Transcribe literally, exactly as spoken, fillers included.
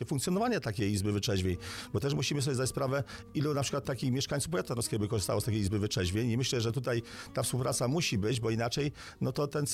funkcjonowanie takiej Izby Wyczeźwień, bo też musimy sobie zdać sprawę, ilu na przykład takich mieszkańców powiatu tarnowskiego by korzystało z takiej Izby Wyczeźwień i myślę, że tutaj ta współpraca musi być, bo inaczej no to ten